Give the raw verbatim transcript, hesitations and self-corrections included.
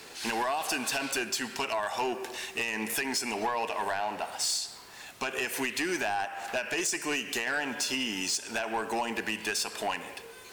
You know, we're often tempted to put our hope in things in the world around us. But if we do that, that basically guarantees that we're going to be disappointed.